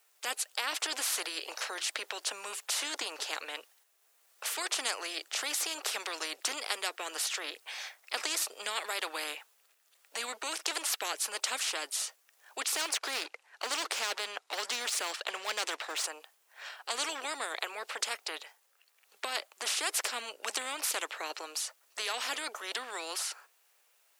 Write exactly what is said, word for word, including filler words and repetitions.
That's after the city encouraged people to move to the encampment. Fortunately, Tracy and Kimberly didn't end up on the street, at least not right away. They were both given spots in the Tough Sheds, which sounds great. A little cabin, all to yourself and one other person. A little warmer and more protected. But the sheds come with their own set of problems. They all had to agree to rules.